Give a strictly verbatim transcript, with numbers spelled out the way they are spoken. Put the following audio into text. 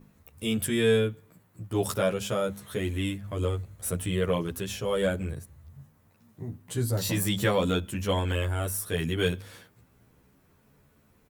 این توی دخترها شاید خیلی، حالا مثلا توی یه رابطه شاید نیست چیزی که حالا تو جامعه هست خیلی به